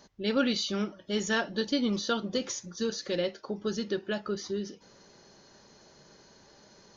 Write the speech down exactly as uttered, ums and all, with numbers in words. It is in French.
L'évolution les a dotés d'une sorte d'exosquelette composé de plaques osseuses.